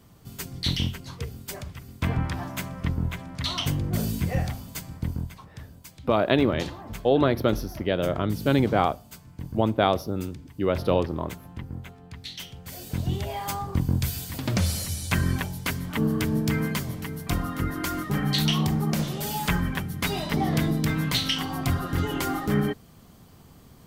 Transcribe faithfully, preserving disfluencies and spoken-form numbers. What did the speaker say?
But anyway, all my expenses together, I'm spending about one thousand U S dollars a month.